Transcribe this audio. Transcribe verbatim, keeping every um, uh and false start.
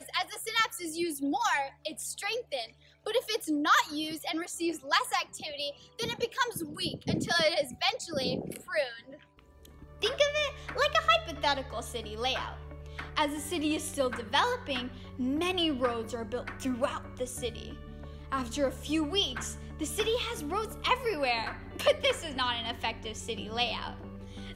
as the synapse is used more, it's strengthened. But if it's not used and receives less activity, then it becomes weak until it is eventually pruned. Think of it like a hypothetical city layout. As the city is still developing, many roads are built throughout the city. After a few weeks, the city has roads everywhere, but this is not an effective city layout.